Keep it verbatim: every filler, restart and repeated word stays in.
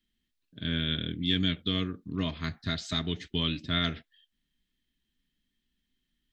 یه مقدار راحت تر، سبک بالتر